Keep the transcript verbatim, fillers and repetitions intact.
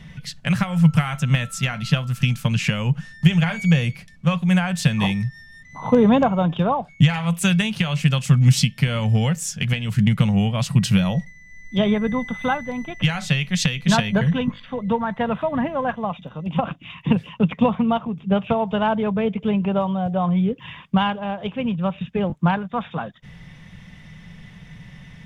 En dan gaan we over praten met ja, diezelfde vriend van de show, Wim Ruitenbeek. Welkom in de uitzending. Goedemiddag, dankjewel. Ja, wat uh, denk je als je dat soort muziek uh, hoort? Ik weet niet of je het nu kan horen, als het goed is wel. Ja, je bedoelt de fluit, denk ik? Ja, zeker, zeker, nou, zeker. Dat klinkt door mijn telefoon heel erg lastig. Ik dacht, het klopt, maar goed, dat zal op de radio beter klinken dan, uh, dan hier. Maar uh, ik weet niet wat ze speelt, maar het was fluit.